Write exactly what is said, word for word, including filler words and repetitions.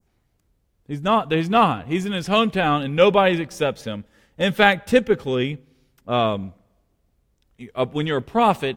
He's not. He's not. He's in his hometown and nobody accepts him. In fact, typically, um, when you're a prophet,